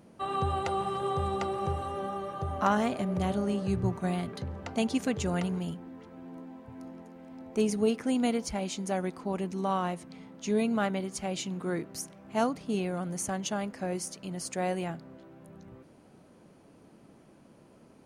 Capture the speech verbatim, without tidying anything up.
I am Natalie Ubel Grant. Thank you for joining me. These weekly meditations are recorded live during my meditation groups held here on the Sunshine Coast in Australia.